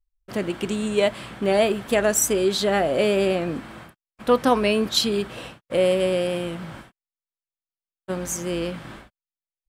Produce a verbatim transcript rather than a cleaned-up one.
alegria, né? E que ela seja é, totalmente, é, vamos dizer,